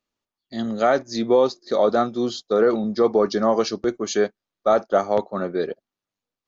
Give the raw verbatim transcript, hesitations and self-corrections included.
انقدر زیباست که آدم دوست داره اونجا باجناقشو بکشه بعد رها کنه بره